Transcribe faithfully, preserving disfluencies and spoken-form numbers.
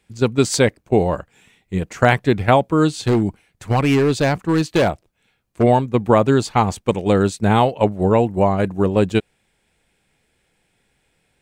of the sick poor. He attracted helpers who, twenty years after his death, formed the Brothers Hospitallers, now a worldwide religious